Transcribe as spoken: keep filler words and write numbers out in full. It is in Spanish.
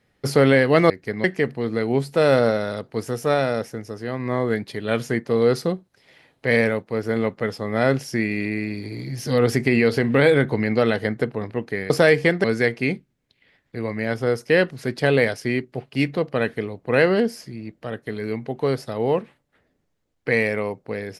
Suele, bueno, que no, que pues le gusta pues esa sensación, ¿no? De enchilarse y todo eso. Pero pues en lo personal, sí, ahora sí que yo siempre recomiendo a la gente, por ejemplo, que, o sea, hay gente que no es de aquí, digo, mira, ¿sabes qué? Pues échale así poquito para que lo pruebes y para que le dé un poco de sabor, pero pues